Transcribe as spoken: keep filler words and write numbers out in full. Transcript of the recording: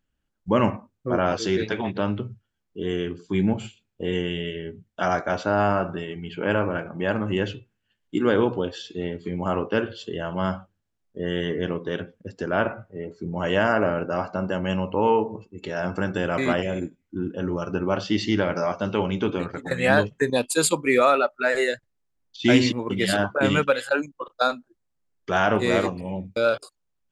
Bueno, Ok, para seguirte ok. contando, eh, fuimos eh, a la casa de mi suegra para cambiarnos y eso. Y luego, pues, eh, fuimos al hotel, se llama eh, el Hotel Estelar. Eh, fuimos allá, la verdad, bastante ameno todo, pues, y quedaba enfrente de la playa el, Y, el lugar del bar. Sí, sí, la verdad, bastante bonito, te lo y recomiendo. tenía, tenía acceso privado a la playa ahí Sí, sí, mismo, porque eso tenía, también me y parece algo importante. claro, claro, Que, no.